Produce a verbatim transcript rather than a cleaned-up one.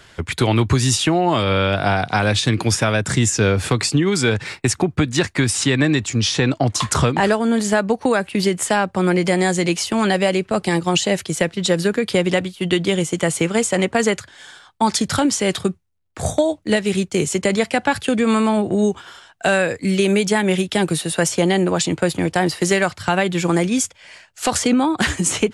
plutôt en opposition euh, à, à la chaîne conservatrice Fox News. Est-ce qu'on peut dire que C N N est une chaîne anti-Trump ? Alors, on nous a beaucoup accusé de ça pendant les dernières élections. On avait à l'époque un grand chef qui s'appelait Jeff Zucker qui avait l'habitude de dire, et c'est assez vrai, ça n'est pas être anti-Trump, c'est être pro la vérité. C'est-à-dire qu'à partir du moment où euh, les médias américains, que ce soit C N N, The Washington Post, New York Times, faisaient leur travail de journaliste, forcément, c'est